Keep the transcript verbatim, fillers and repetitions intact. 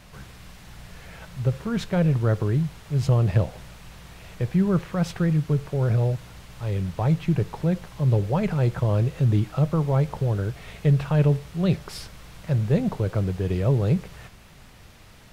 The first guided reverie is on health. If you are frustrated with poor health, I invite you to click on the white icon in the upper right corner entitled Links, and then click on the video link